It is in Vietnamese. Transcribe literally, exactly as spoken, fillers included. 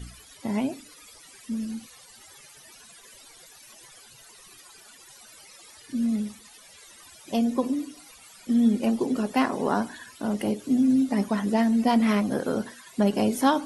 Đấy. Ừ. Ừ. Em cũng ừ, em cũng có tạo uh, uh, cái tài khoản gian gian hàng ở mấy cái shop